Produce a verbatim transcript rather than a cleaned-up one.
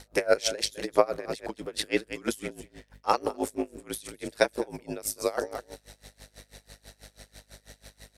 der schlecht für dich war, der nicht gut über dich redet, würdest du ihn anrufen, würdest du dich mit ihm treffen, um ihm das zu sagen?